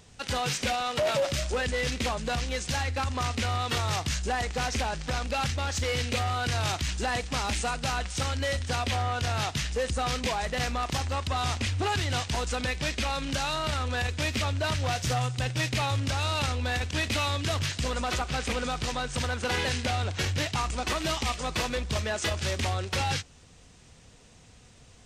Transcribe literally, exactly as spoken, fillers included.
Touchdown. When him come down, it's like a magnum, like a shot from God machine gun, like Master God son it a burn. The sound boy them a pack up. Follow me now out, so make we come down, make we come down. Watch out, make we come down, make we come down. Some of them a chuckle, some of them a come and some of them say that them done. The act me come down, act me come him come here so fi bun.